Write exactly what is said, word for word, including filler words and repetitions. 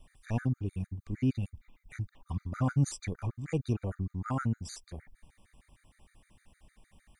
family and bleeding, and a monster, a regular monster.